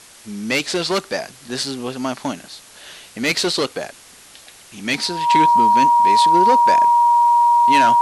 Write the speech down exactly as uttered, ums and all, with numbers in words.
makes us look bad. This is what my point is. He makes us look bad. He makes the truth movement basically look bad. You know.